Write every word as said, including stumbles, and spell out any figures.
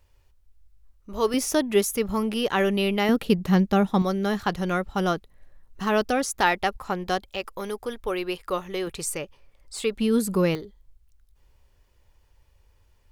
ভৱিষ্যৎ দৃষ্টিভংগী আৰু নিৰ্ণায়ক সিদ্ধান্তৰ সমন্বয় সাধনৰ ফলত ভাৰতৰ ষ্টাৰ্টআপ খণ্ডত এক অনুকূল পৰিৱেশ গঢ় লৈ উঠিছেঃ শ্ৰী পীযূষ গোৱেল